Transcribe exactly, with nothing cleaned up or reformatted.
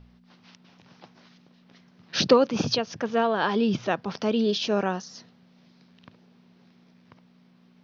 Что ты сейчас сказала, Алиса, повтори еще раз.